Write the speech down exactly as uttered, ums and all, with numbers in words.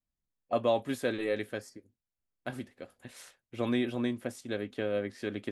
Ah bah en plus, elle est, elle est facile. Ah oui, d'accord. J'en ai, j'en ai une facile avec, euh, avec les questions.